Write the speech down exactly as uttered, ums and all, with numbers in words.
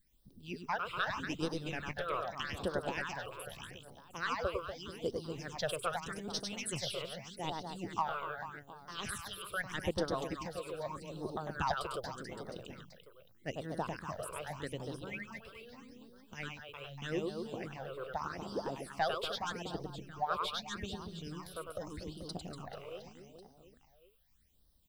You are happy to give up the girl after a bad girlfriend. I believe that you have just gone through a transition, that you are asking for an epidural because of what you are about to go through. That you're that close. I've been living with you. I, I know you, I know your body, I felt your body, I've been watching you being moved from O P to O A.